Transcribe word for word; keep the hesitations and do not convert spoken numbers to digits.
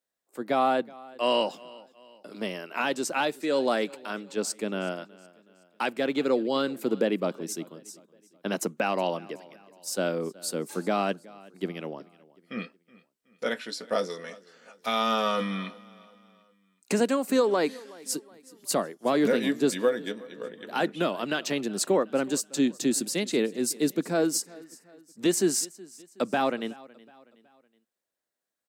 For God, oh, man. I just, I feel like I'm just going to, I've got to give it a one for the Betty Buckley sequence. And that's about all I'm giving it. So, so for God, I'm giving it a one. Hmm. That actually surprises me. Um, because I don't feel like, so, sorry, while you're no, thinking, you've, just, you've already given, you've already given I, no, I'm not changing the score, but I'm just to, to substantiate it is, is because this is about an, in,